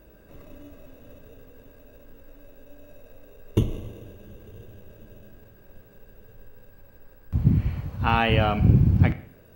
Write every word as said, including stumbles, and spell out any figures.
I um I